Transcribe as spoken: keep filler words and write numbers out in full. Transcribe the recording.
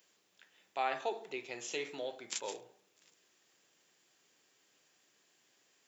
but I hope they can save more people